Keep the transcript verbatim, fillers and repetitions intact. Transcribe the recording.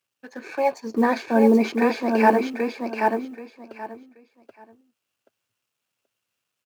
It's a France's National Administration Academy.